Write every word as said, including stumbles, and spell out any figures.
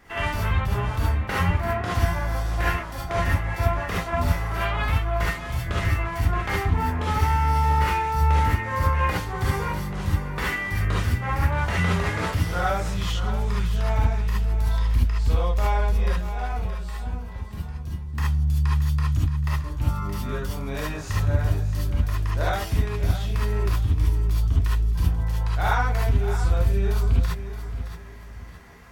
Agradeço a Deus